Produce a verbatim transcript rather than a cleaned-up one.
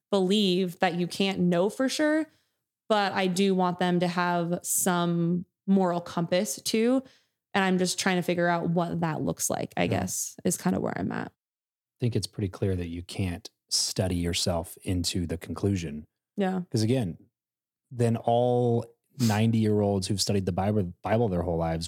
believe that you can't know for sure, but I do want them to have some moral compass too. And I'm just trying to figure out what that looks like, I yeah. guess, is kind of where I'm at. I think it's pretty clear that you can't study yourself into the conclusion. Yeah. Because again, then all ninety year olds who've studied the Bible, Bible their whole lives